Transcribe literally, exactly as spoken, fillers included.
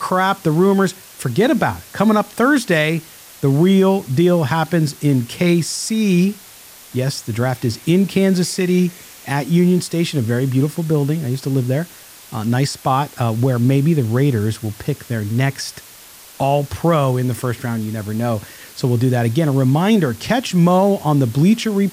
crap, the rumors, forget about it. Coming up Thursday, the real deal happens in K C. Yes, the draft is in Kansas City at Union Station, a very beautiful building. I used to live there. Uh, nice spot uh, where maybe the Raiders will pick their next All-Pro in the first round. You never know. So we'll do that again. A reminder, catch Mo on the Bleacher Report